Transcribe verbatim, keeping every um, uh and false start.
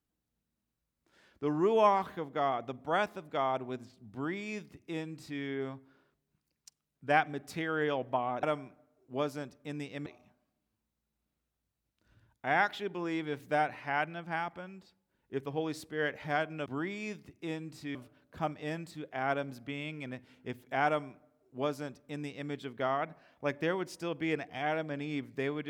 The Ruach of God, the breath of God, was breathed into that material body. Adam wasn't in the image. I actually believe if that hadn't have happened, if the Holy Spirit hadn't have breathed into, come into Adam's being, and if Adam wasn't in the image of God, like there would still be an Adam and Eve. They would